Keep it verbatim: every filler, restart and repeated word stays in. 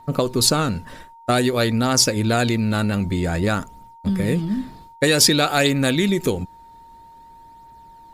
ang kautusan. Tayo ay nasa ilalim na ng biyaya. Okay? Mm-hmm. Kaya sila ay nalilito.